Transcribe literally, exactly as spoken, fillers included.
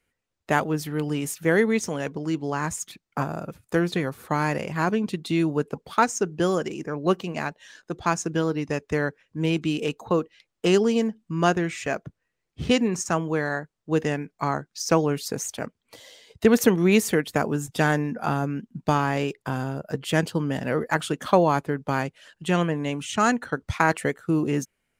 that was released very recently, I believe last uh, Thursday or Friday, having to do with the possibility, they're looking at the possibility that there may be a, quote, alien mothership hidden somewhere within our solar system. There was some research that was done um, by uh, a gentleman, or actually co-authored by a gentleman named Sean Kirkpatrick, who is